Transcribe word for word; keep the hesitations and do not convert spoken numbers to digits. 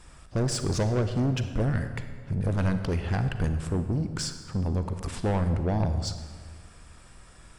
The place was all a huge barrack, and evidently had been for weeks from the look of the floor and walls.